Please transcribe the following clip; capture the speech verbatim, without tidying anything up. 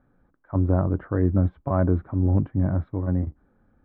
comes out of the trees, no spiders come launching at us or any